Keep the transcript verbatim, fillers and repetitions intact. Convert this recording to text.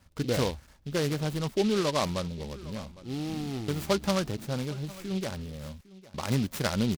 그렇죠. 네. 그러니까 이게 사실은 포뮬러가 안 맞는 거거든요. 음. 그래서 설탕을 대체하는 게 사실 쉬운 게 아니에요. 많이 넣질 않으니까.